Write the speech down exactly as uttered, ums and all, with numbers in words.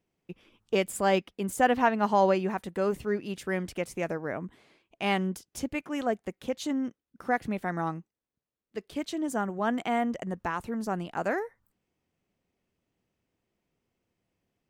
it's like instead of having a hallway, you have to go through each room to get to the other room. And typically, like, the kitchen, correct me if I'm wrong, the kitchen is on one end and the bathroom's on the other?